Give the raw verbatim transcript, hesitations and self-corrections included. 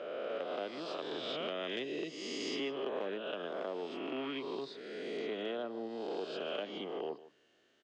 a ciento cuarenta mercados públicos generan un porcentaje importante